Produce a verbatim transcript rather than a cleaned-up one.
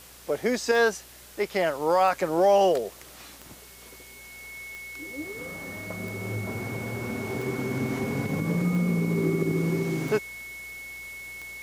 but who says they can't rock and roll?